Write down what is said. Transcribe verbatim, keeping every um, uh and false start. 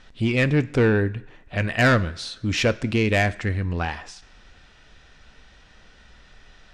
He entered third, and Aramis, who shut the gate after him last.